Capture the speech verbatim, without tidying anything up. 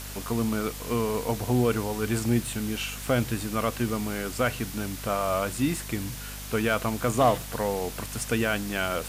коли ми е, обговорювали різницю між фентезі-наративами західним та азійським, то я там казав про протистояння